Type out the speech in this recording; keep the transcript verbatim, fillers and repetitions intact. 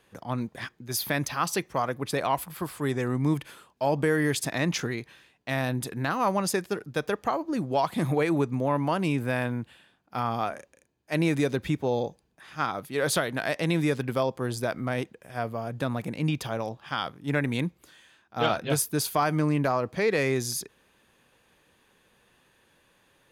on this fantastic product, which they offered for free. They removed all barriers to entry. And now I want to say that they're, that they're probably walking away with more money than uh, any of the other people have. You know, sorry, any of the other developers that might have uh, done like an indie title have. You know what I mean? Uh, yeah, yeah. This this five million dollars payday is